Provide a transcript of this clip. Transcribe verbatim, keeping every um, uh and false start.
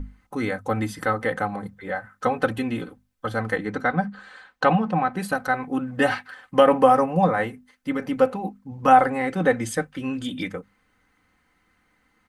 Aku ya kondisi kalau kayak kamu itu ya, kamu terjun di perusahaan kayak gitu karena kamu otomatis akan udah baru-baru mulai tiba-tiba tuh barnya itu udah di set tinggi gitu.